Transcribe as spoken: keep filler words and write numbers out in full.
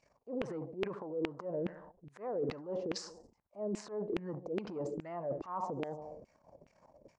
It was a beautiful little dinner, very delicious, and served in the daintiest manner possible.